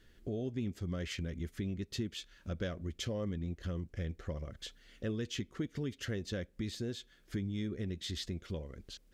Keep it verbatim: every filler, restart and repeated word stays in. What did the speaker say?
all the information at your fingertips about retirement income and products, and lets you quickly transact business for new and existing clients.